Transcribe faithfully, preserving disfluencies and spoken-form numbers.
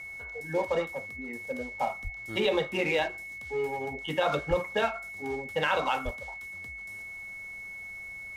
له طريقة في الإلقاء، هي ماتيريال وكتابة نكتة وتنعرض على المسرح.